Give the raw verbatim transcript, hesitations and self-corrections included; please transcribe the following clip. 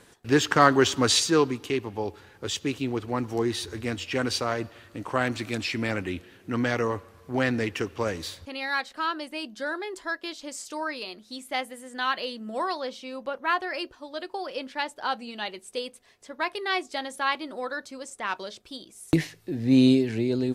This Congress must still be capable of speaking with one voice against genocide and crimes against humanity, no matter when they took place. Taner Açkan is a German-Turkish historian. He says this is not a moral issue, but rather a political interest of the United States to recognize genocide in order to establish peace. If we really